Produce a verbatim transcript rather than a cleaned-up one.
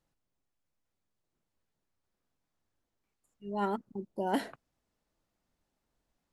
希望好的。